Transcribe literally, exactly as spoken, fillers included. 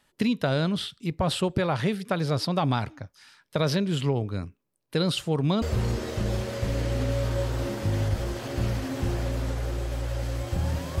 trinta anos e passou pela revitalização da marca, trazendo o slogan transformando...